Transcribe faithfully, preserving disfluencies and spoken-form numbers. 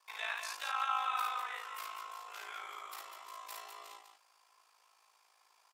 That star is blue.